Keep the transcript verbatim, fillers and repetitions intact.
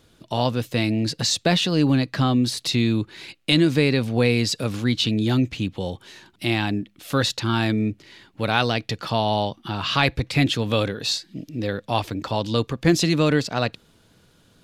all the things, especially when it comes to innovative ways of reaching young people and first-time, what I like to call uh, high-potential voters. They're often called low-propensity voters. I like to